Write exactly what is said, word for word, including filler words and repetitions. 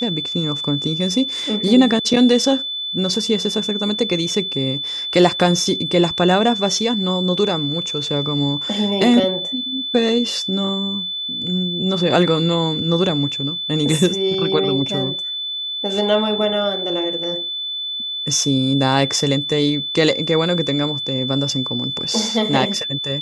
Yeah, Victim of Contingency. Y hay una Ujú. canción de esas, no sé si es esa exactamente, que dice que, que las canci- que las palabras vacías no, no duran mucho, o sea, como Ay, me encanta. empty face, no, mm, no sé, algo no, no dura mucho, ¿no? En inglés no Sí, me recuerdo mucho. encanta. Es una muy buena banda, la verdad. Sí, nada, excelente. Y qué, le- qué bueno que tengamos de bandas en común, pues nada, excelente.